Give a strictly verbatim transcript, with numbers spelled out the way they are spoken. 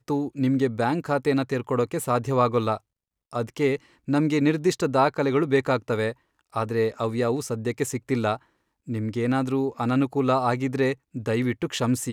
ಇವತ್ತು ನಿಮ್ಗೆ ಬ್ಯಾಂಕ್ ಖಾತೆನ ತೆರ್ಕೊಡೋಕೆ ಸಾಧ್ಯವಾಗೋಲ್ಲ, ಅದ್ಕೆ ನಮ್ಗೆ ನಿರ್ದಿಷ್ಟ ದಾಖಲೆಗಳು ಬೇಕಾಗ್ತವೆ, ಆದ್ರೆ ಅವ್ಯಾವೂ ಸದ್ಯಕ್ಕೆ ಸಿಗ್ತಿಲ್ಲ. ನಿಮ್ಗೇನಾದ್ರೂ ಅನನುಕೂಲ ಆಗಿದ್ರೆ ದಯ್ವಿಟ್ಟು ಕ್ಷಮ್ಸಿ.